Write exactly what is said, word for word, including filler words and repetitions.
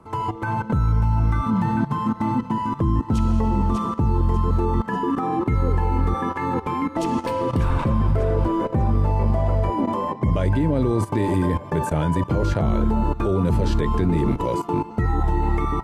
Bei gemalos punkt de bezahlen Sie pauschal, ohne versteckte Nebenkosten.